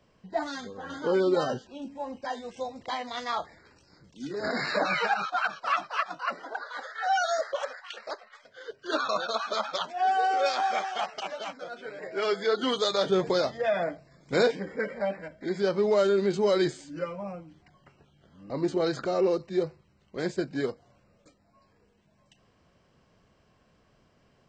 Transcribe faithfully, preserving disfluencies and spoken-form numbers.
Jangan pernah oh, ya, impon kayu songkai mana. Ya. Yo, yo, do that national for ya. Yeah. Eh? You see, if you want Miss Wallace. Yeah, man. And Miss Wallace call out to you. When you say to you.